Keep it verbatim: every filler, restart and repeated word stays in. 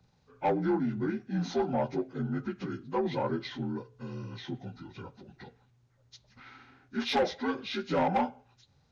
audiolibri in formato M P tre da usare sul, eh, sul computer, appunto. Il software si chiama